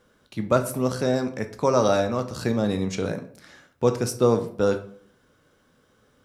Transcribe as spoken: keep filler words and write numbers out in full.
קיבצנו לכם את כל הרעיונות הכי מעניינים שלהם. פודקאסט טוב, פרק